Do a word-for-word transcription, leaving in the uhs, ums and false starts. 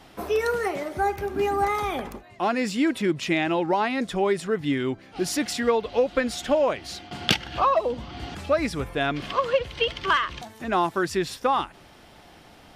Feel it, it's like a real egg. On his YouTube channel, Ryan Toys Review, the six-year-old opens toys. Oh! Plays with them. Oh, his feet flap. And offers his thought.